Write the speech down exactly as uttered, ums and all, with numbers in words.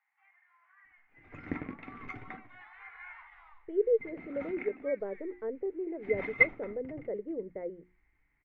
PV కేసులలో ఎక్కువ భాగం అంతర్లీన వ్యాధితో సంబంధం కలిగి ఉంటాయి.